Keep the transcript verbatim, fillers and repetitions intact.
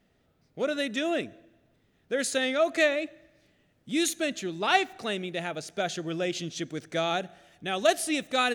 What are they doing? They're saying, okay, you spent your life claiming to have a special relationship with God. Now let's see if God